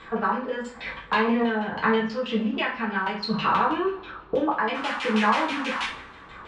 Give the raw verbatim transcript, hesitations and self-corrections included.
verwandt ist, eine, einen Social-Media-Kanal zu haben, um einfach genau diese